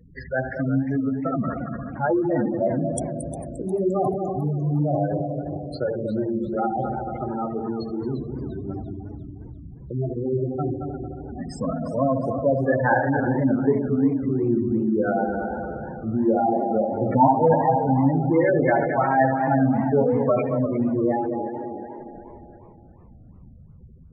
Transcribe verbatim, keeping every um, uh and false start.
Is that coming to the summer? How you doing, Ben? You're not. No. So you lose that come out of your views. Excellent. Well, it's a pleasure to have you. We're going to victory the uh, the uh, the gauntlet afternoon here. We got five kind of important questions we have.